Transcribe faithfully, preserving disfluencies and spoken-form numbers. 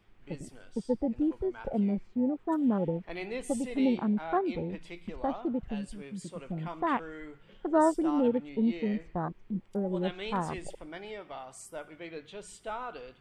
business is that the deepest and most uniform motive and in this for becoming city, unfriendly, uh, in particular, especially between as we've sort of come sex, through has already made its influence felt in earliest childhood. What that means is for many of us that we've either just started